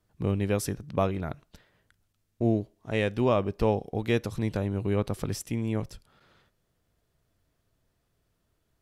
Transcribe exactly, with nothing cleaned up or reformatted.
באוניברסיטת בר אילן. הוא הידוע בתור הוגה תוכנית האמירויות הפלסטיניות.